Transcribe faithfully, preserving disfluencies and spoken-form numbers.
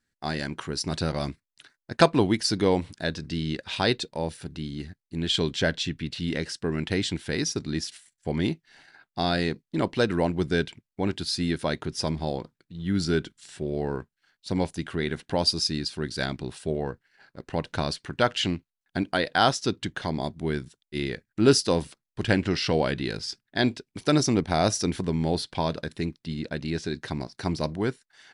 I am Chris Natterer. A couple of weeks ago, at the height of the initial ChatGPT experimentation phase, at least for me, I you know, played around with it, wanted to see if I could somehow use it for some of the creative processes, for example, for a podcast production. And I asked it to come up with a list of potential show ideas. And I've done this in the past, and for the most part, I think the ideas that it come, comes up with